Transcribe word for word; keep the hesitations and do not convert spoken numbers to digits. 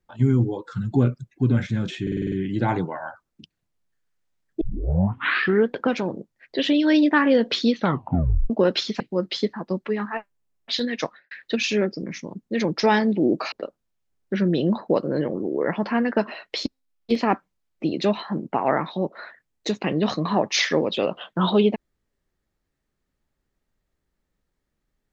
啊，因为我可能过过段时间要去意大利玩儿。吃的各种，就是因为意大利的披萨，中国的披萨，国的披萨都不一样，它是那种就是怎么说，那种专炉烤的，就是明火的那种炉，然后它那个披披萨底就很薄，然后就反正就很好吃，我觉得。然后意大